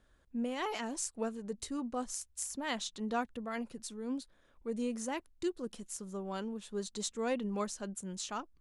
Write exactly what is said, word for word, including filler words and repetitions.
May I ask whether the two busts smashed in Doctor Barnicot's rooms were the exact duplicates of the one which was destroyed in Morse Hudson's shop?